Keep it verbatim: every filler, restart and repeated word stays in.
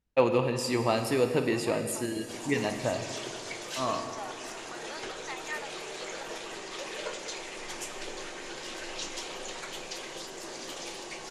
哎，我都很喜欢，所以我特别喜欢吃越南菜。嗯，